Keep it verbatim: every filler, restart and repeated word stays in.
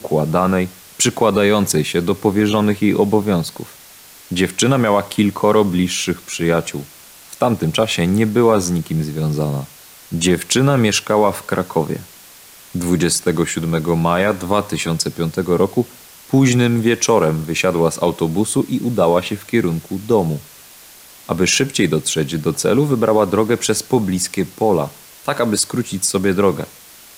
układanej, przykładającej się do powierzonych jej obowiązków. Dziewczyna miała kilkoro bliższych przyjaciół. W tamtym czasie nie była z nikim związana. Dziewczyna mieszkała w Krakowie. dwudziestego siódmego maja dwa tysiące piątego roku późnym wieczorem wysiadła z autobusu i udała się w kierunku domu. Aby szybciej dotrzeć do celu, wybrała drogę przez pobliskie pola, tak aby skrócić sobie drogę.